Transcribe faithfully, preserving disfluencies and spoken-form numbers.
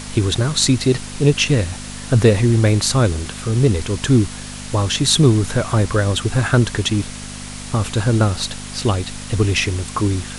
He was now seated in a chair, and there he remained silent for a minute or two, while she smoothed her eyebrows with her handkerchief, after her last slight ebullition of grief.